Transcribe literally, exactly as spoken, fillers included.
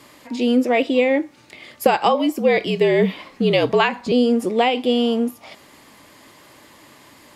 jeans right here. So I always wear either, you know, black jeans, leggings,